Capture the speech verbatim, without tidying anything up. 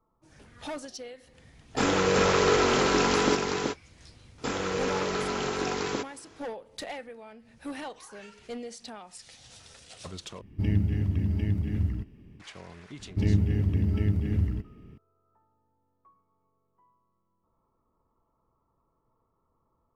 positive. My support to everyone who helps them in this task. I was told. New, new, new, new, new. Eating. New, new, new, new, new.